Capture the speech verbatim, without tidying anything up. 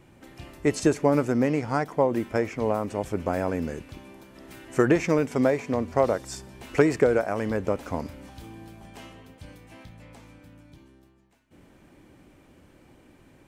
It's just one of the many high-quality patient alarms offered by Alimed. For additional information on products, please go to alimed dot com.